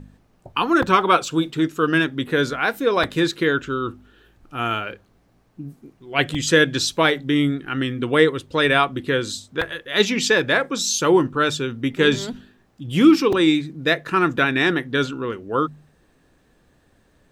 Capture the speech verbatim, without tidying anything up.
I want to talk about Sweet Tooth for a minute because I feel like his character, uh, like you said, despite being, I mean, the way it was played out, because that, as you said, that was so impressive because mm-hmm. usually that kind of dynamic doesn't really work.